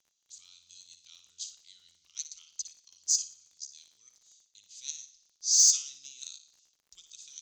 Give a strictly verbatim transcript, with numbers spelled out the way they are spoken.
five million dollars for airing my content on somebody's network. In fact, sign me up. Put the fact